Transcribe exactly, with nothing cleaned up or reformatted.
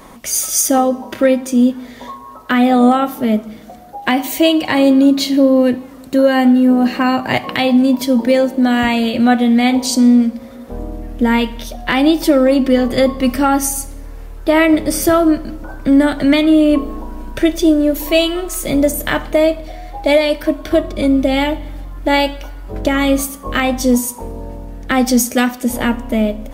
So pretty. I love it. I think I need to do a new house. I, I need to build my modern mansion. Like, I need to rebuild it because there are so not many pretty new things in this update that I could put in there. Like, guys, I just I just love this update.